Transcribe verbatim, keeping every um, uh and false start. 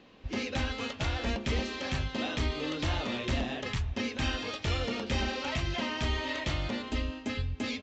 Y vamos a la fiesta, vamos a bailar. Y vamos todos a bailar.